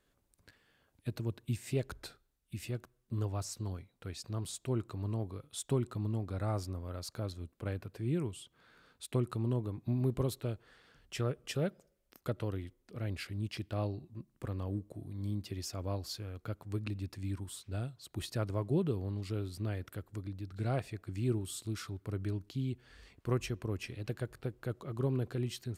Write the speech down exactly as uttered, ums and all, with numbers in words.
Это вот эффект, эффект новостной. То есть нам столько много, столько много разного рассказывают про этот вирус, столько много... Мы просто... Человек, который раньше не читал про науку, не интересовался, как выглядит вирус, да, спустя два года он уже знает, как выглядит график, вирус, слышал про белки и прочее, прочее. Это как-то как огромное количество